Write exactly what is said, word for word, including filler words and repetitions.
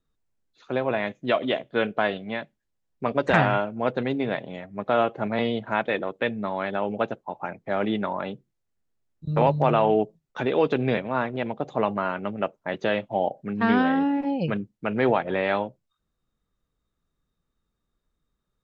เขาเรียกว่าอะไรนะเหยาะแหยะเกินไปอย่างเงี้ยมันก็จะค่ะมันก็จะไม่เหนื่อยไงมันก็ทำให้ฮาร์ทเรทเราเต้นน้อยแล้วมันก็จะเผาผลาญแคลอรี่น้อยอืแต่ว่าพอเรามคาร์ดิโอจนเหนื่อยมากเนี่ยมันก็ทรมานเนาะมันแบบหายใจหอบมันใชเหนื่อย่มันมันไม่ไหวแล้ว